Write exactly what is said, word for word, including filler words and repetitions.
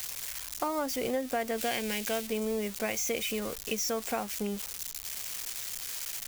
All was witnessed by the guard, and my girl, beaming with pride, said she is so proud of me.